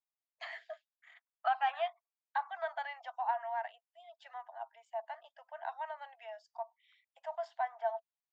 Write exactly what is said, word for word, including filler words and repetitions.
Makanya aku nontonin Joko Anwar itu yang cuma Pengabdi Setan, itu pun aku nonton di bioskop. Itu aku sepanjang